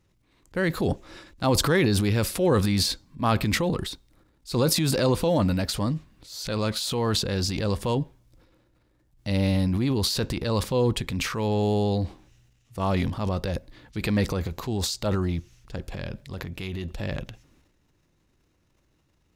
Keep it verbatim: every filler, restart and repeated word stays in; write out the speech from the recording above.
Very cool. Now what's great is we have four of these mod controllers. So let's use the L F O on the next one. Select source as the L F O. And we will set the L F O to control volume. How about that? We can make like a cool stuttery type pad, like a gated pad.